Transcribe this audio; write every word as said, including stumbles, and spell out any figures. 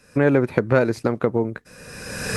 الأغنية اللي بتحبها الإسلام كابونج؟